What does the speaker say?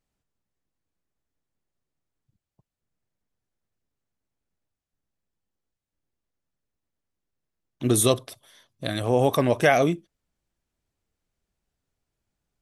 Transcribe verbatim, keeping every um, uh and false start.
بالظبط. يعني هو هو كان واقعي قوي.